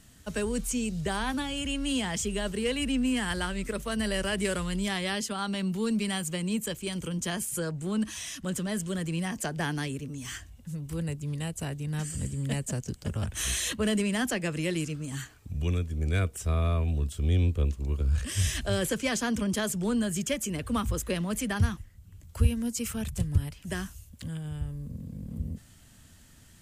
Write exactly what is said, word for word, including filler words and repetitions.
Peuții Dana Irimia și Gabriel Irimia la microfoanele Radio România Iași. Oameni buni, bine ați venit, să fie într-un ceas bun. Mulțumesc, bună dimineața, Dana Irimia. Bună dimineața, Adina, bună dimineața tuturor. Bună dimineața, Gabriel Irimia. Bună dimineața, mulțumim pentru... Să fie așa într-un ceas bun, ziceți-ne, cum a fost, cu emoții, Dana? Cu emoții foarte mari. Da. Uh...